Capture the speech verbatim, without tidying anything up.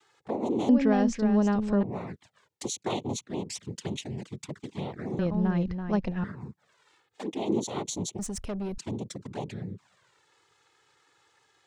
dressed and went out for a at night, like an hour. And Daniel's absence, Missus Kebby attended to the bedroom.